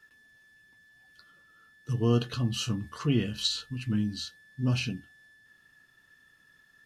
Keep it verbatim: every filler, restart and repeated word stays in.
The word comes from Krievs, which means "Russian".